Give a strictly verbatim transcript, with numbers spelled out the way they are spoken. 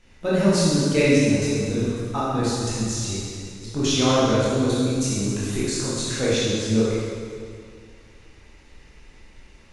When Hilton was gazing at him with a look of utmost intensity, his bushy eyebrows almost meeting with the fixed concentration of his look,